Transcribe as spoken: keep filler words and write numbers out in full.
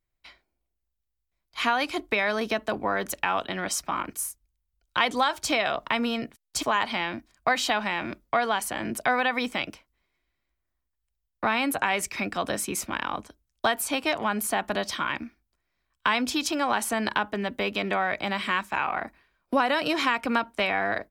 Hallie could barely get the words out in response. I'd love to. I mean, to flat him, or show him, or lessons, or whatever you think. Ryan's eyes crinkled as he smiled. Let's take it one step at a time. I'm teaching a lesson up in the big indoor in a half hour. Why don't you hack him up there